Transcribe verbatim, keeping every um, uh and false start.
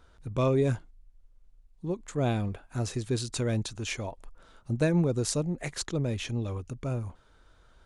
The bowyer looked round as his visitor entered the shop, and then with a sudden exclamation lowered the bow.